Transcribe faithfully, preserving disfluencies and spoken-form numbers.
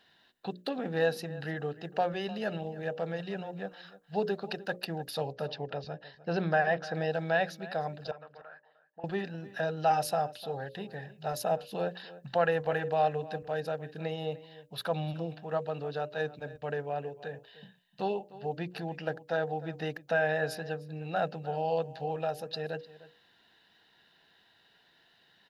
कुत्तों में भी ऐसी ब्रीड होती है, पवेलियन हो गया पमेलियन हो गया, वो देखो कितना क्यूट सा होता है छोटा-सा। जैसे मैक्स है मेरा, मैक्स भी काम पे जाना पड़ा है। वो भी अ, लासा अपसो है, ठीक है? लासा अपसो है, बड़े-बड़े बाल होते हैं भाई साहब इतने, उसका मुँह पूरा बंद हो जाता है, इतने बड़े बाल होते हैं। तो वो भी क्यूट लगता है, वो भी देखता है ऐसे जब ना तो बहुत भोला सा चेहरा